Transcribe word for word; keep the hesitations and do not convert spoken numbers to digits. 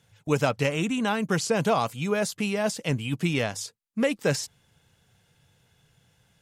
with up to eighty-nine percent off U S P S and U P S. Make the